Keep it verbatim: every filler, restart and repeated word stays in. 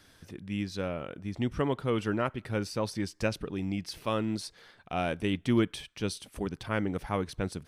These uh, these new promo codes are not because Celsius desperately needs funds. Uh, they do it just for the timing of how expensive